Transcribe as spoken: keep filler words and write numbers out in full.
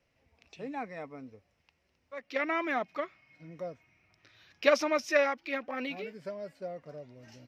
सही ना गया अपन तो। क्या नाम है आपका? शंकर। क्या समस्या है आपके यहाँ पानी की? समस्या खराब हो गई।